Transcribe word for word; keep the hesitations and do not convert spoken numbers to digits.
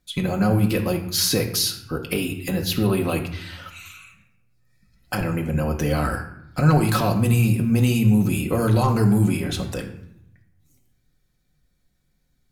You know, now we get like six or eight, and it's really like, I don't even know what they are. I don't know what you call it, mini mini movie or a longer movie or something.